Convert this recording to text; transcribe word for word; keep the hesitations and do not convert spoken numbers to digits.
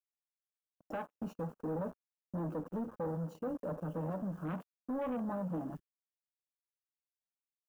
De taxisjauffeur nimt it lytholden sjit dat de rêden hart oeral mei hinne.